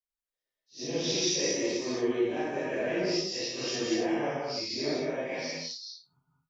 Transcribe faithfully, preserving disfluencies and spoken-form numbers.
Si no existe disponibilitat de terrenys, es procedirà a l'adquisició de les cases.